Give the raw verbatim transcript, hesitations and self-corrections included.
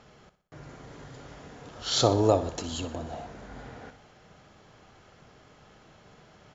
шалава ты ебаная